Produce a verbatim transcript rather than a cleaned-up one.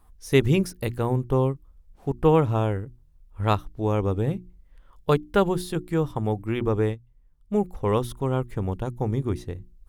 Savings একাউণ্টৰ সুতৰ হাৰ হ্ৰাস পোৱাৰ বাবে অত্যাৱশ্যকীয় সামগ্ৰীৰ বাবে মোৰ খৰচ কৰাৰ ক্ষমতা কমি গৈছে।